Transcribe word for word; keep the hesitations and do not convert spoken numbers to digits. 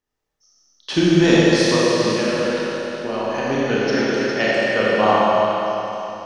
Two men spoke together, while having a drink at the bar.